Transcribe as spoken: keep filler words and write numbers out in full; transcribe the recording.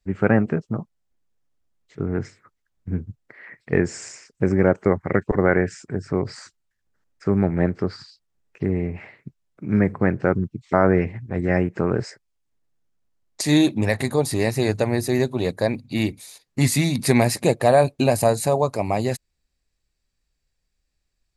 diferentes, ¿no? Entonces, ujú, es, es grato recordar es- esos, esos momentos que me cuenta mi papá de, de allá y todo eso. Sí, mira qué coincidencia, yo también soy de Culiacán y, y sí, se me hace que acá la, la salsa guacamaya